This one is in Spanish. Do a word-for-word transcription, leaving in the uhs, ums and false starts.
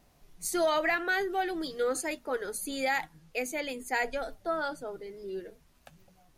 Su obra más voluminosa y conocida es el ensayo "Todo sobre el libro".